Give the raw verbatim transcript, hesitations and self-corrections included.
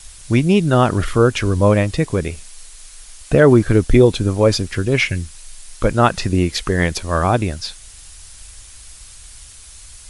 We need not refer to remote antiquity. There we could appeal to the voice of tradition, but not to the experience of our audience.